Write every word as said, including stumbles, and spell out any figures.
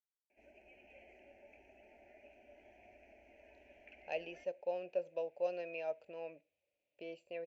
алиса комната с балконом и окном песня